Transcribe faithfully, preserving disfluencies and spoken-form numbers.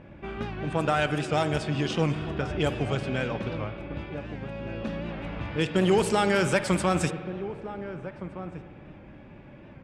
Und von daher würde ich sagen, dass wir hier schon das eher professionell auch betreiben. Ich bin Jos Lange, sechsundzwanzig. Ich bin Jos Lange, sechsundzwanzig.